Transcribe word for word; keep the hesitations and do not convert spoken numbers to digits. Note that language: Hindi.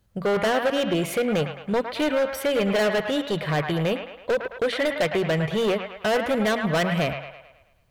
गोदावरी बेसिन में मुख्य रूप से इंद्रावती की घाटी में उप उष्णकटिबंधीय अर्ध नम वन है।